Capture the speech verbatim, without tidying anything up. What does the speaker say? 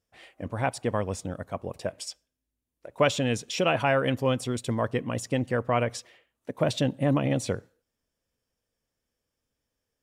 and perhaps give our listener a couple of tips. The question is, should I hire influencers to market my skincare products? The question and my answer.